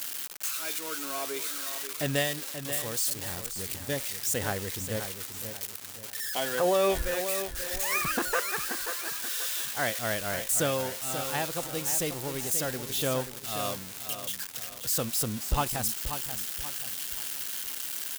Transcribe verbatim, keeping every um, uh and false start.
Hi, Jordan Robbie. And then, and then, of course, we have Rick and Vic. Say hi, Rick and Vic. Hi, Rick. Hello, Vic. Hello, Vic. all right, all right, all right. So, uh, I have a couple things to say before we get started with the show. Um, um, some, some podcast, podcast, podcast.